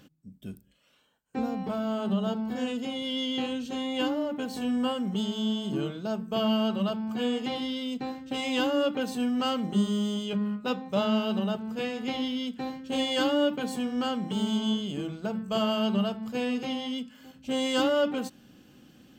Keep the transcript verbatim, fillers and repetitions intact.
deux. Là-bas dans la prairie, j'ai aperçu mamie. Là-bas dans la prairie, j'ai aperçu mamie. Là-bas dans la prairie, j'ai aperçu mamie. Là-bas dans la prairie, j'ai aperçu...